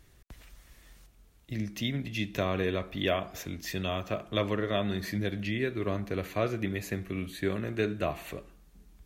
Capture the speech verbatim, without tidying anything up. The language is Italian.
Il team digitale e la P A selezionata lavoreranno in sinergia durante la fase di messa in produzione del D A F.